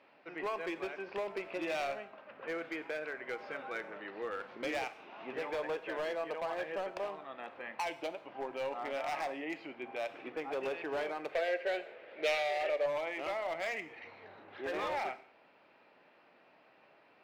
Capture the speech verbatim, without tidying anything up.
Lumpy, this is Lumpy. Can yeah. you hear me? It would be better to go simplex if you were. Maybe yeah. You, you think they'll let you write on the fire truck, though? On that thing. I've done it before, though. Uh-huh. I had a Yaesu who did that. You think they'll let you write on the fire truck? No, I don't know. Hey, no, hey. You know? Yeah.